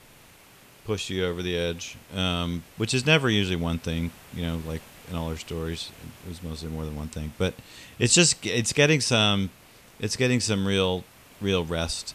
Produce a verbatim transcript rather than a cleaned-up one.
push you over the edge, um, which is never usually one thing, you know, like in all our stories, it was mostly more than one thing. But it's just, it's getting some, it's getting some real, real rest